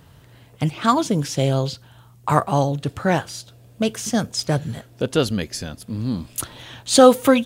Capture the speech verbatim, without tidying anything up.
And housing sales are all depressed. Makes sense, doesn't it? That does make sense. Mm-hmm. So for